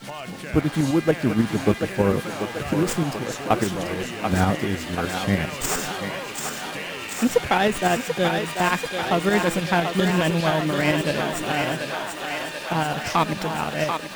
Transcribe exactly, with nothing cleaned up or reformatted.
But if you would like to read the book before listening to us talking about it, now is your chance. I'm surprised that the back cover doesn't have Lin-Manuel Miranda's uh, uh, comment about it.